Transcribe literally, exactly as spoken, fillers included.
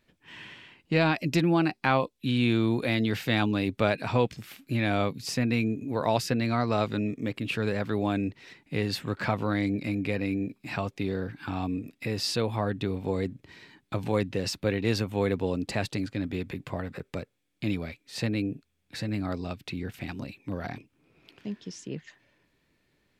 Yeah, I didn't want to out you and your family, but hope, you know, sending, we're all sending our love and making sure that everyone is recovering and getting healthier. Um, it is so hard to avoid avoid this, but it is avoidable, and testing is going to be a big part of it. But anyway, sending sending our love to your family, Mariah. Thank you, Steve.